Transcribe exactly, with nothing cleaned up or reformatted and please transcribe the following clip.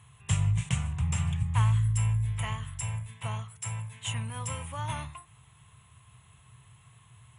À ta porte, je me revois.